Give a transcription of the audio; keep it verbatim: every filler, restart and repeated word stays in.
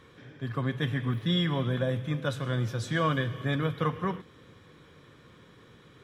del Comité Ejecutivo, de las distintas organizaciones, de nuestro propio